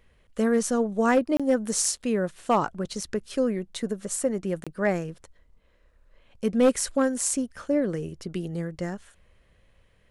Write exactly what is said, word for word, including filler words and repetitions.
There is a widening of the sphere of thought which is peculiar to the vicinity of the grave. It makes one see clearly to be near death.